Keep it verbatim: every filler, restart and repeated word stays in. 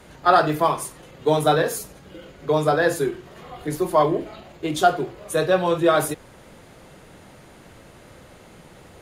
À la défense, Gonzalez, Gonzalez, Christophe Arou et Chateau. Certains m'ont dit assez.